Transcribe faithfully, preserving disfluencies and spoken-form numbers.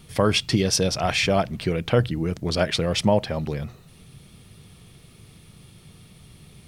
first T S S I shot and killed a turkey with was actually our small town blend.